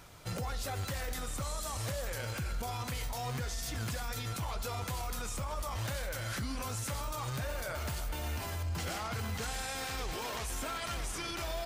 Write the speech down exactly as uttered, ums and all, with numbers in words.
원샷 때리는 선어해 밤이 오면 심장이 터져버리는 선어해 그런 선어해 아름다워 사랑스러워